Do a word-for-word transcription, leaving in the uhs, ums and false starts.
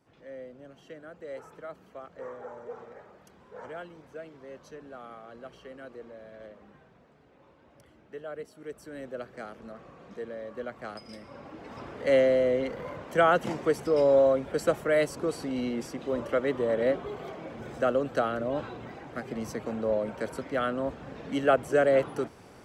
eh, nella scena a destra fa, eh, realizza invece la, la scena delle, della resurrezione della carne, delle, della carne. E, tra l'altro in questo, in questo affresco si, si può intravedere da lontano, anche in secondo, in terzo piano, il lazzaretto